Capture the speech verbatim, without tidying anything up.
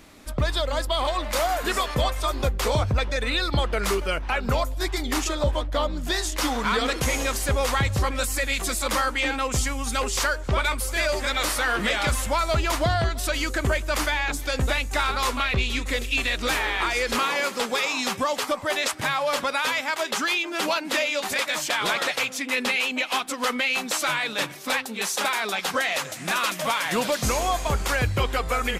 Plagiarize my whole world. Leave your thoughts on the door like the real Martin Luther. I'm not thinking you shall overcome this, Junior. I'm the king of civil rights from the city to suburbia. No shoes, no shirt, but I'm still gonna serve ya. Make you swallow your words so you can break the fast. And thank God Almighty you can eat at last. I admire the way you broke the British power, but I have a dream that one day you'll take a shower. Like the H in your name, you ought to remain silent. Flatten your style like bread, non-violent. You would know about bread, Doctor Bernie